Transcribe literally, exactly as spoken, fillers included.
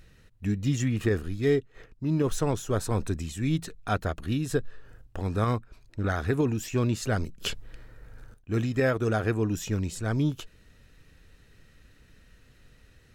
du dix-huit février mille neuf cent soixante-dix-huit à Tabriz pendant la Révolution islamique. Le leader de la Révolution islamique